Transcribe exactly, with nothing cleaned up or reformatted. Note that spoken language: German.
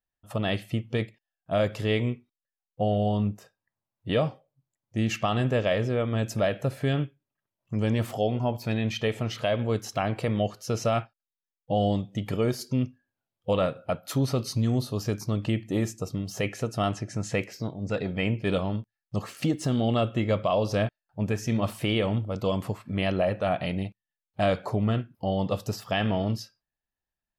von euch Feedback äh, kriegen. Und ja, die spannende Reise werden wir jetzt weiterführen. Und wenn ihr Fragen habt, wenn ihr den Stefan schreiben wollt, danke, macht es auch. Und die größten oder eine Zusatznews, was es jetzt noch gibt, ist, dass wir am sechsundzwanzigsten sechsten unser Event wieder haben. Nach vierzehnmonatiger Pause. Und das ist im Orpheum, weil da einfach mehr Leute auch reinkommen. Und auf das freuen wir uns.